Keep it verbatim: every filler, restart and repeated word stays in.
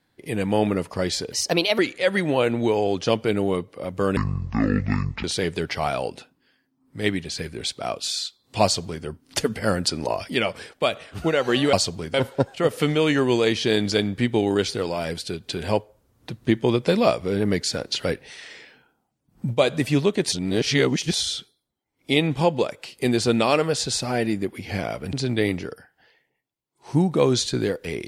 in a moment of crisis. I mean, every everyone will jump into a, a burning building to save their child, maybe to save their spouse, possibly their their parents-in-law, you know, but whatever, you possibly have sort of familiar relations, and people will risk their lives to to help the people that they love, and it makes sense, right? But if you look at Initiative, we should just in public, in this anonymous society that we have, and it's in danger, who goes to their aid?